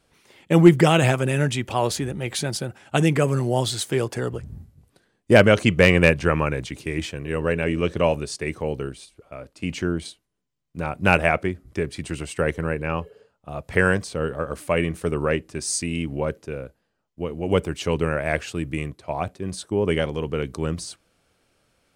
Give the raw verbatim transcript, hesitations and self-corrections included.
And we've got to have an energy policy that makes sense. And I think Governor Walz has failed terribly. Yeah, I mean, I'll keep banging that drum on education. You know, right now you look at all the stakeholders, uh, teachers, not not happy. Teachers are striking right now. Uh, parents are, are, are fighting for the right to see what, uh, what what their children are actually being taught in school. They got a little bit of glimpse